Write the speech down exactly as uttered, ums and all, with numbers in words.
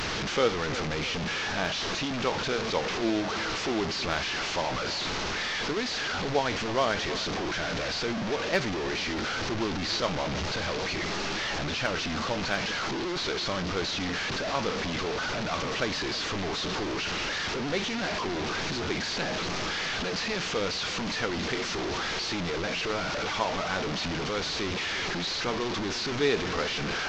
Further information at teamdoctor dot org forward slash farmers. There is a wide variety of support out there, so whatever your issue, there will be someone to help you. And the charity you contact will also signpost you to other people and other places for more support. But making that call is a big step. Let's hear first from Terry Pickthall, Senior Lecturer at Harper Adams University, who struggled with severe depression